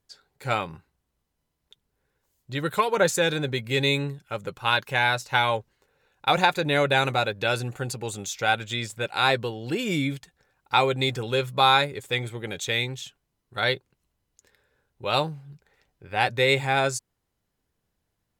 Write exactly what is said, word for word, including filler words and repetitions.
come. Do you recall what I said in the beginning of the podcast, how I would have to narrow down about a dozen principles and strategies that I believed I would need to live by if things were going to change, right? Well, that day has